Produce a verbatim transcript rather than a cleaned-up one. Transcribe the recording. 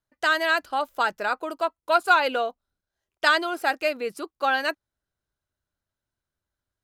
तांदळांत हो फातरा कुडको कसो आयलो? तांदूळ सारके वेंचूंक कळनात